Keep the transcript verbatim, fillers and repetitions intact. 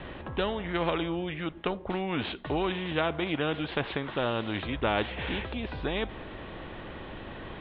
tão de Hollywood, o Tom Cruise, hoje já beirando os sessenta anos de idade e que sempre